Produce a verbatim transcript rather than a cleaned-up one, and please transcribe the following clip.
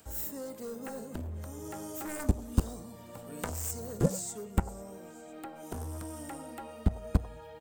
fade away from your presence so long.